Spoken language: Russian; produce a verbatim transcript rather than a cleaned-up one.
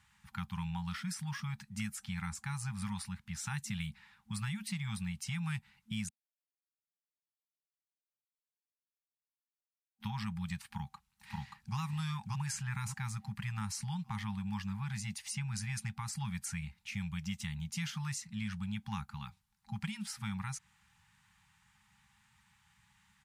в котором малыши слушают детские рассказы взрослых писателей, узнают серьезные темы и тоже будет впрок. Главную мысль рассказа Куприна «Слон», пожалуй, можно выразить всем известной пословицей «Чем бы дитя не тешилось, лишь бы не плакало». Куприн в своем рассказе